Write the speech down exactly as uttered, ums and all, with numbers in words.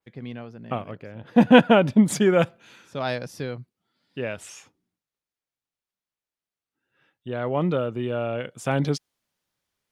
Camino was a name. Oh, okay. I didn't see that. So I assume. Yes. Yeah, I wonder. The uh, scientists